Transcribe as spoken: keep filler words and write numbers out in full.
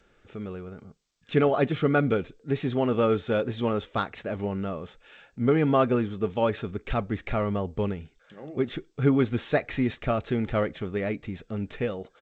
familiar with it. Do you know what? I just remembered. This is one of those. Uh, this is one of those facts that everyone knows. Miriam Margolyes was the voice of the Cadbury's Caramel Bunny, oh. which who was the sexiest cartoon character of the eighties until